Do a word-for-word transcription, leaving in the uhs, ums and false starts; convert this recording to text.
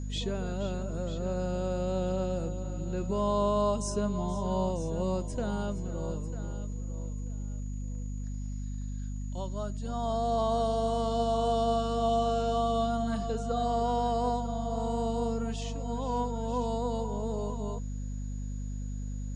شب لباس ماتم را آقا جان هزار شد